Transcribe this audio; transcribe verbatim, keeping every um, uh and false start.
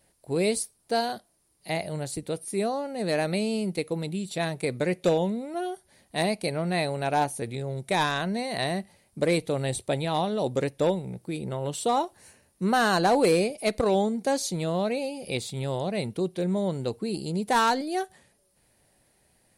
Questa è una situazione veramente, come dice anche Breton, eh, che non è una razza di un cane, eh, Breton è spagnolo o Breton, qui non lo so, ma la U E è pronta, signori e signore, in tutto il mondo, qui in Italia,